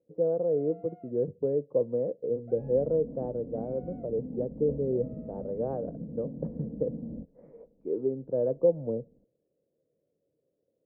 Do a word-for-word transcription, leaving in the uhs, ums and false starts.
Se va a reír porque yo después de comer, en vez de recargarme, parecía que me descargara, ¿no? Que me entrara como es.